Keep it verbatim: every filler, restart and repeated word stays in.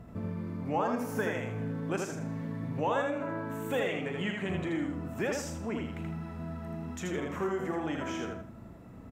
One thing, listen, one thing that you can do this week to improve your leadership.